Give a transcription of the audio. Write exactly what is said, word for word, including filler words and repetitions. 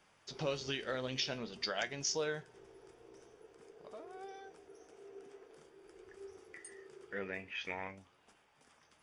Supposedly Erling Shen was a dragon slayer. What? Erling Schlong.